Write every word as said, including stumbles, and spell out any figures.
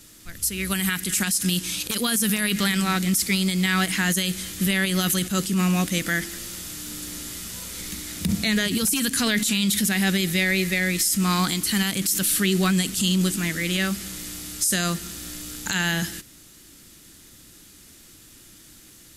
So you're going to have to trust me. It was a very bland login screen, and now it has a very lovely Pokemon wallpaper. And uh, you'll see the color change because I have a very, very small antenna. It's the free one that came with my radio. So, uh...